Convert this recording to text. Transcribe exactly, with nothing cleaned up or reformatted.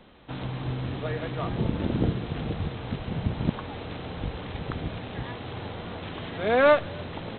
Play heads up. Sit.